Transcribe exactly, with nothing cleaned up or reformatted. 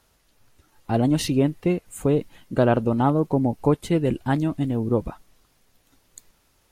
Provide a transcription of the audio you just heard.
Al año siguiente fue galardonado como Coche del Año en Europa.